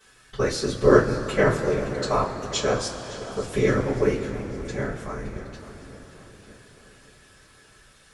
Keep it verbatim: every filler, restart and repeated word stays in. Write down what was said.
Place his burden carefully on the top of the chest for fear of awakening and terrifying it.